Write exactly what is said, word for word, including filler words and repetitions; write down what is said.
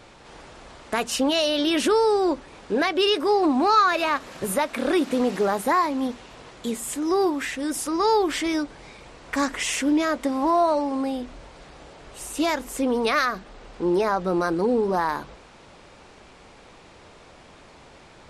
Точнее, лежу на берегу моря с закрытыми глазами и слушаю, слушаю, как шумят волны. Сердце меня не обмануло.